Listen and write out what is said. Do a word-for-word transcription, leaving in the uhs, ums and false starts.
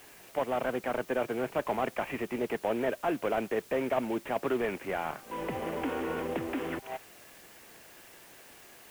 Por la red de carreteras de nuestra comarca, si se tiene que poner al volante, tenga mucha prudencia.